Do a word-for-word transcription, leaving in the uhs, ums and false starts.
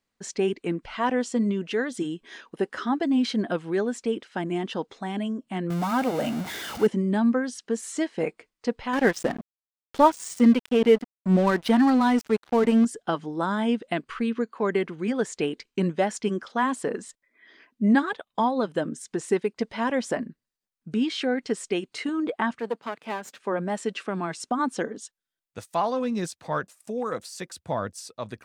estate in Paterson, New Jersey, with a combination of real estate financial planning and modeling with numbers specific to Paterson, plus syndicated, more generalized recordings of live and pre-recorded real estate investing classes, not all of them specific to Paterson. Be sure to stay tuned after the podcast for a message from our sponsors. The following is part four of six parts of the